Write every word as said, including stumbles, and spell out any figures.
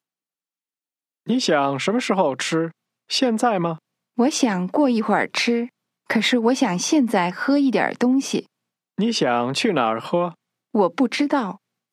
你想什么时候吃？现在吗？我想过一会儿吃，可是我想现在喝一点东西。你想去哪儿喝？我不知道。